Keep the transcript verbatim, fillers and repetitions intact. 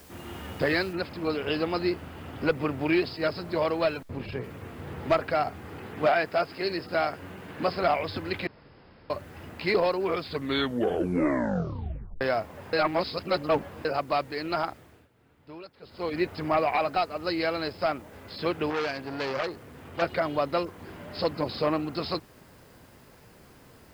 tayaan naftigooda ciidamadii la burburiyay siyaasadii hore waa la burshay marka waxay taas keenaysaa maslaxa cusub kii hore wuxuu sameeyay ya masnadna habaabiinaha dawlad kastoo idin timaado calaqaad aad la yeelanaysaan soo dhaweeyaan idin leeyahay markaan waa dal soddon sano muddo